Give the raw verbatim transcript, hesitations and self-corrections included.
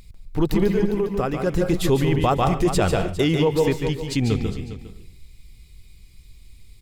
প্রতিবেদনগুলোর তালিকা থেকে ছবি বাদ দিতে চান এই বক্সে টিক চিহ্ন দিন।